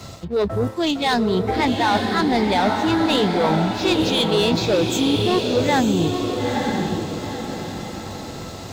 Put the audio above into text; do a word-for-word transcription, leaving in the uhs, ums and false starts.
我不会让你看到他们聊天内容，甚至连手机都不让你